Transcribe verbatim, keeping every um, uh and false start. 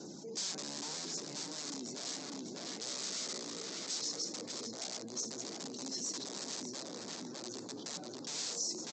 essas propriedades, essas conquistas sejam realizadas, executadas,